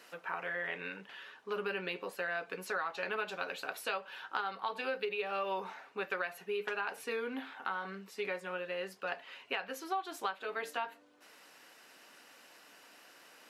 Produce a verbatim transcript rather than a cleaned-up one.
powder and a little bit of maple syrup and sriracha and a bunch of other stuff. So um, I'll do a video with the recipe for that soon, um, so you guys know what it is. But yeah, this was all just leftover stuff.